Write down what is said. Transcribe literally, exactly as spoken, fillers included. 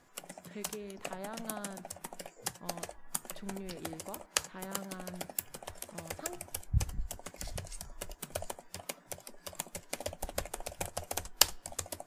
되게 다양한 어, 종류의 일과 다양한 어, 상